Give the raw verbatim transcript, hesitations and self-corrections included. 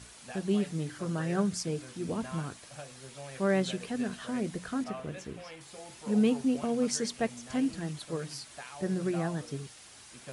Believe me, for my own sake, you ought not. For as you cannot hide the consequences, you make me always suspect ten times worse than the reality.